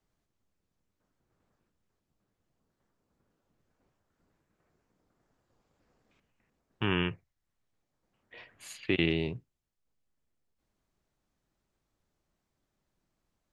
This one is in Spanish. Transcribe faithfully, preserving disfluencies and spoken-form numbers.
Mm, sí.